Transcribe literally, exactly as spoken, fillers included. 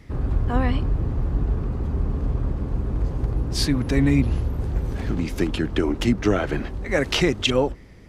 All right. Let's see what they need. Who do you think you're doing? Keep driving. I got a kid, Joel.